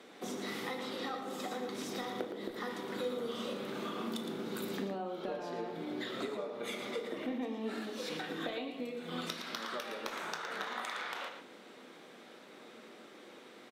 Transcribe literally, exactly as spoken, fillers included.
And he helped me to understand how to play with it. Well done. You're welcome. Thank you.